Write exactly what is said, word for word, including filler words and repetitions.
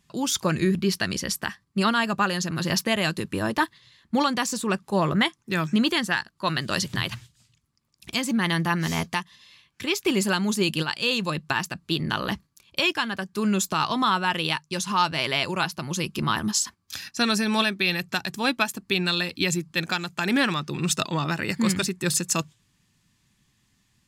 uskon yhdistämisestä, niin on aika paljon semmoisia stereotypioita. Mulla on tässä sulle kolme, Joo. niin miten sä kommentoisit näitä? Ensimmäinen on tämmöinen, että kristillisellä musiikilla ei voi päästä pinnalle. Ei kannata tunnustaa omaa väriä, jos haaveilee urasta musiikkimaailmassa. Sanoisin molempiin, että, että voi päästä pinnalle ja sitten kannattaa nimenomaan tunnustaa omaa väriä, koska mm. sitten jos et sä oot